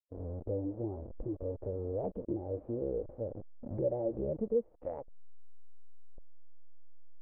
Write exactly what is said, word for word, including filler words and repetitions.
They want people to recognize you. It's a good idea to distract